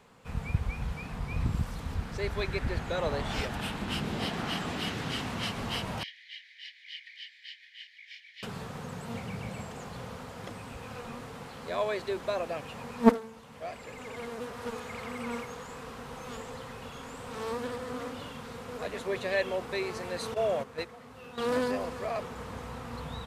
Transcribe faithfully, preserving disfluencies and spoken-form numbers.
See if we get this better this year. You always do better, don't you? Try to. I just wish I had more bees in this swarm, people. That's the only problem.